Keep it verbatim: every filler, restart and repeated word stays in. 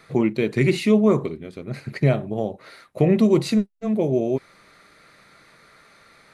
볼 때 되게 쉬워 보였거든요, 저는. 그냥 뭐, 공 두고 치는 거고,